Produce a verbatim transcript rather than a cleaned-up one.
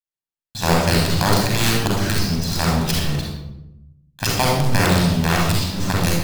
seit welchem ausgewählt und Wissen zusammengestellt. Versprochen werden die Nachrichten von der